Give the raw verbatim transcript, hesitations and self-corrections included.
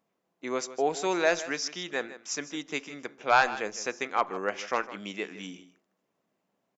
It was also less risky than simply taking the plunge and setting up a restaurant immediately.